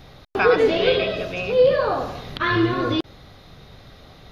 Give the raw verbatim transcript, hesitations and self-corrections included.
Fascinating to me. I know.